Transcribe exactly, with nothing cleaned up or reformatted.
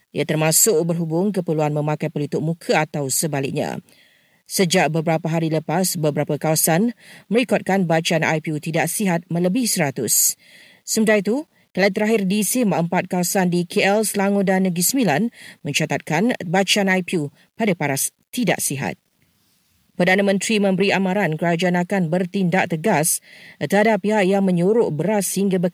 Ia termasuk berhubung keperluan memakai pelitup muka atau sebaliknya. Sejak beberapa hari lepas, beberapa kawasan merekodkan bacaan I P U tidak sihat melebihi seratus. Sementara itu, kelab terakhir di SIM empat kawasan di K L, Selangor dan Negeri Sembilan mencatatkan bacaan I P U pada paras tidak sihat. Perdana Menteri memberi amaran kerajaan akan bertindak tegas terhadap pihak yang menyuruk beras hingga